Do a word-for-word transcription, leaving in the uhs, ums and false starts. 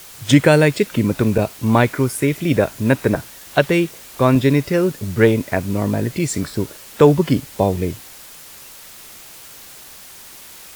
ꯓꯤꯀꯥ ꯂꯥꯏꯆꯠꯀꯤ ꯃꯇꯨꯡꯗ ꯃꯥꯏꯀ꯭ꯔꯣꯁꯦꯐꯂꯤꯗ ꯅꯠꯇꯅ ꯑꯇꯩ ꯀꯣꯟꯖꯦꯅꯤꯇꯦꯜ ꯕ꯭ꯔꯦꯟ ꯑꯦꯕꯅꯣꯔꯃꯦꯂꯤꯇꯤꯁꯤꯡꯁꯨ ꯇꯧꯕꯒꯤ ꯄꯥꯎ ꯂꯩ꯫